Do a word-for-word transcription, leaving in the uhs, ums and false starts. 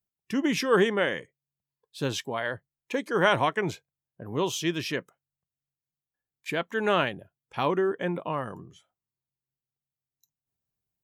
To be sure he may, says Squire. Take your hat, Hawkins, and we'll see the ship. Chapter nine. Powder and Arms.